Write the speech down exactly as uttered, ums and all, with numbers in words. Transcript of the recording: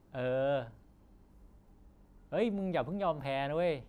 เออเฮ้ยมึงอย่าเพิ่งยอมแพ้นะเว้ย